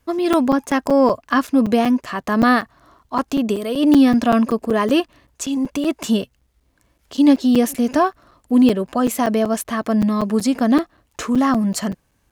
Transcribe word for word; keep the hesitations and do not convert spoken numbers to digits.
म मेरो बच्चाको आफ्नो ब्याङ्क खातामा अति धेरै नियन्त्रणको कुराले चिन्तित थिएँ, किनकि यसले त उनीहरू पैसा व्यवस्थापन नबुझिकन ठुला हुन्छन्।